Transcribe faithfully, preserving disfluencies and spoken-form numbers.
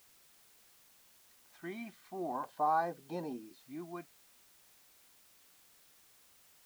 Three, four, five guineas. You would